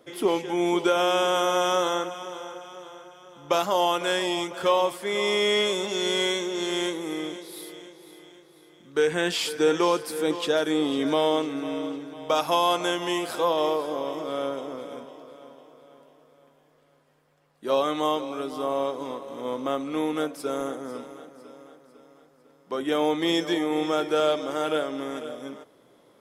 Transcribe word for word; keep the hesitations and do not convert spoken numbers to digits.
تو بودن بهانه کافیست، بهشت لطف کریمان بهانه میخواد. یا امام رضا ممنونتم، با یه امیدی اومدم حرمت.